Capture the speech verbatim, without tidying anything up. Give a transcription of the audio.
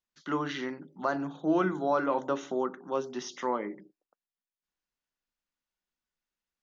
Explosion, one whole wall of the fort was destroyed.